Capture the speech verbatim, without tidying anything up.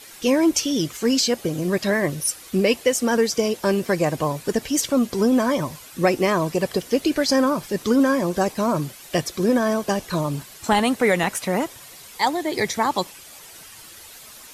Guaranteed free shipping and returns. Make this Mother's Day unforgettable with a piece from Blue Nile. Right now, get up to fifty percent off at Blue Nile dot com. That's Blue Nile dot com. Planning for your next trip? Elevate your travel